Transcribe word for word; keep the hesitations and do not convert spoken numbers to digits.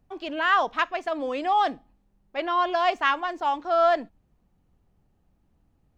ต้องกินเหล้าพักไปสมุยนู่นไปนอนเลยสามวันสองคืน